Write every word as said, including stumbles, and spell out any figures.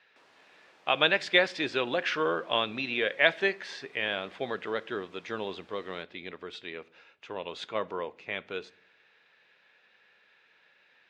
Uh, my next guest is a lecturer on media ethics and former director of the journalism program at the University of Toronto Scarborough campus.